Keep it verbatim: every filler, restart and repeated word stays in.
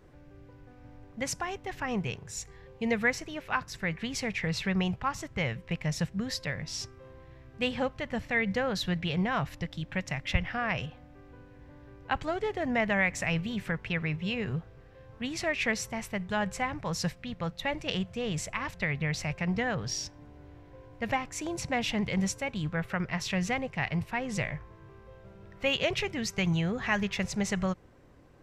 Despite the findings, University of Oxford researchers remain positive because of boosters. They hope that the third dose would be enough to keep protection high. Uploaded on medRxiv I V for peer review, researchers tested blood samples of people twenty-eight days after their second dose. The vaccines mentioned in the study were from AstraZeneca and Pfizer. They introduced the new highly transmissible